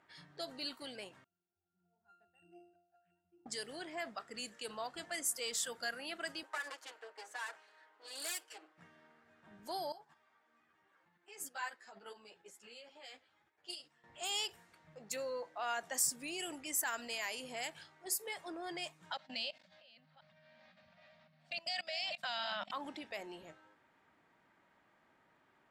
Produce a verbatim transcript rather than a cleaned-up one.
तो बिल्कुल नहीं। जरूर है बकरीद के मौके पर स्टेज शो कर रही है प्रदीप पांडे चिंटू के साथ, लेकिन वो इस बार खबरों में इसलिए है कि एक जो तस्वीर उनके सामने आई है उसमें उन्होंने अपने फिंगर में अंगूठी पहनी है।